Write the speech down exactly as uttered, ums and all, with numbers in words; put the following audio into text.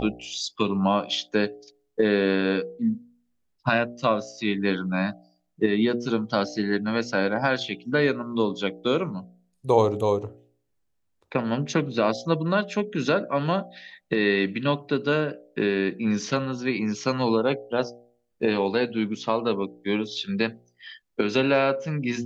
suç, sıkılma, işte e, hayat tavsiyelerine, e, yatırım tavsiyelerine vesaire her şekilde yanımda olacak. Doğru mu? Doğru doğru. Tamam, çok güzel. Aslında bunlar çok güzel ama e, bir noktada e, insanız ve insan olarak biraz e, olaya duygusal da bakıyoruz. Şimdi özel hayatın gizli